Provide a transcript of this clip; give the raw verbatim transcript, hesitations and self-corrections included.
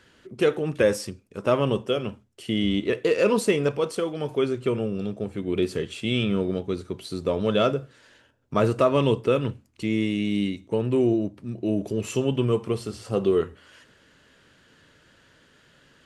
O que acontece? Eu tava notando que. Eu, eu não sei, ainda pode ser alguma coisa que eu não, não configurei certinho, alguma coisa que eu preciso dar uma olhada. Mas eu tava notando que quando o, o consumo do meu processador